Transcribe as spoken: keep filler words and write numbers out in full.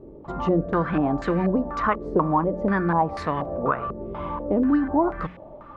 gentle hand. So when we touch someone, it's in a nice, soft way. And we work